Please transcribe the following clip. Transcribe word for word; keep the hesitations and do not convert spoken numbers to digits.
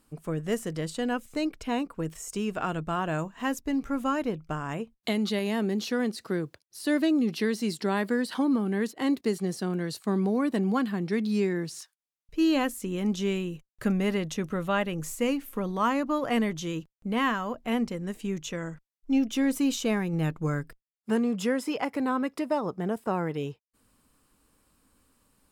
For this edition of Think Tank with Steve Adubato has been provided by N J M Insurance Group, serving New Jersey's drivers, homeowners, and business owners for more than one hundred years. P S E and G, committed to providing safe, reliable energy now and in the future. New Jersey Sharing Network, the New Jersey Economic Development Authority.